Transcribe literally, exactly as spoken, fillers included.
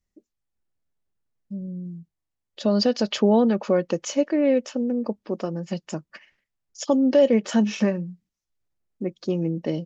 음, 저는 살짝 조언을 구할 때 책을 찾는 것보다는 살짝 선배를 찾는 느낌인데,